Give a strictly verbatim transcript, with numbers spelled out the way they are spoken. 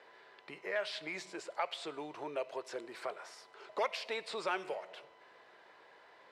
die er schließt, ist absolut hundertprozentig Verlass. Gott steht zu seinem Wort.